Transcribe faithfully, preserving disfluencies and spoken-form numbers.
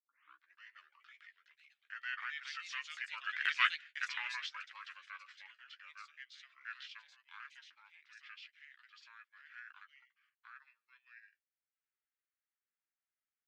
And then I just said something about it. It's like, it's almost like birds of a feather flocking together. And so I was probably just, I decided, like, hey, I, I don't really...